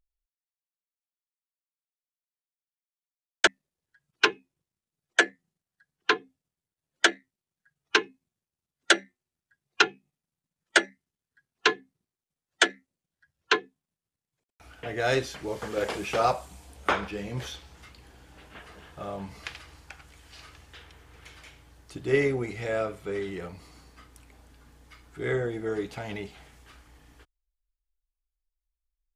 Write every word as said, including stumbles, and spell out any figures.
Hi guys, welcome back to the shop. I'm James. Um, today we have a um, very very tiny